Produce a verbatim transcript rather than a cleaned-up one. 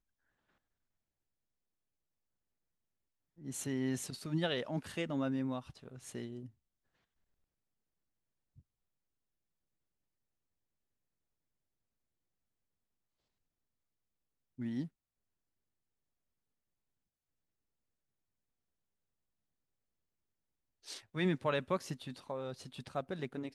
Et c'est, ce souvenir est ancré dans ma mémoire, tu vois. C'est, oui, oui, mais pour l'époque, si tu te, re- si tu te rappelles les connexions